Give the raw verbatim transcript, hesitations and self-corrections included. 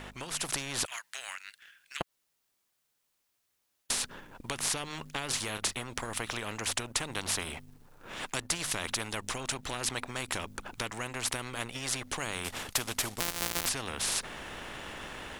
Most of these are born, but some as yet imperfectly understood tendency. A defect in their protoplasmic makeup that renders them an easy prey to the tuberculous.